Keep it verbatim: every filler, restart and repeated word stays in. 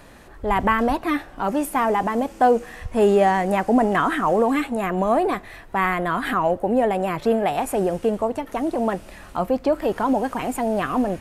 là ba mét ha, ở phía sau là ba mét tư. Thì nhà của mình nở hậu luôn ha, nhà mới nè và nở hậu cũng như là nhà riêng lẻ xây dựng kiên cố chắc chắn cho mình. Ở phía trước thì có một cái khoảng sân nhỏ mình